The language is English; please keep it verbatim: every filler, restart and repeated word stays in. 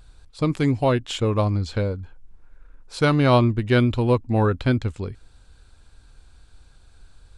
Something white showed on his head. Semyon began to look more attentively.